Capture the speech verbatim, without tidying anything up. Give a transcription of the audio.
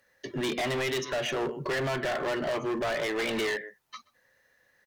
The animated special Grandma Got Run Over by a Reindeer!